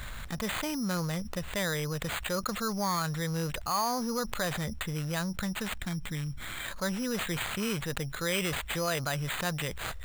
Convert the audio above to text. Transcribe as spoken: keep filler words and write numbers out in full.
At the same moment, the fairy, with a stroke of her wand, removed all who were present to the young prince's country, where he was received with the greatest joy by his subjects.